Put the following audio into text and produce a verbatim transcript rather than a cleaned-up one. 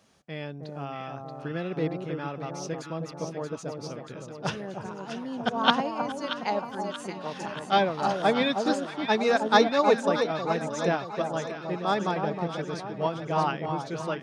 And uh, Three Men and a Baby came out about six months before this episode did. I mean, why is it every single time? I don't know. I mean, it's just, I mean, I know it's like uh, writing staff, but like in my mind, I picture this one guy who's just like,